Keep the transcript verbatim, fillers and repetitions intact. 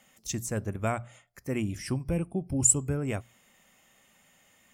třicet dva, který v Šumperku působil jako